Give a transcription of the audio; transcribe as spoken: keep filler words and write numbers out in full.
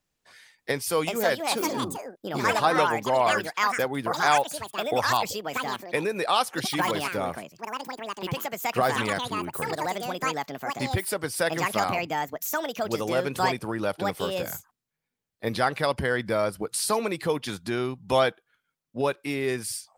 And so you and so had you two, had two you know, you know, high-level guards that were either out or hobbled. And then the Oscar Tshiebwe stuff he picks up his second drives foul. me absolutely crazy. With eleven twenty-three left in the first half. He picks up his second foul. And John Calipari does what so many coaches do. With eleven twenty-three left in the first half. And John Calipari does what so many coaches do, but what is